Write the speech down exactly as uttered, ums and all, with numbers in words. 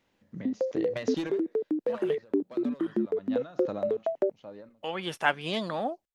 me, este, me sirve, pero desde ocupándolo desde la mañana hasta la noche. O sea, día noche. Oye, está bien, ¿no?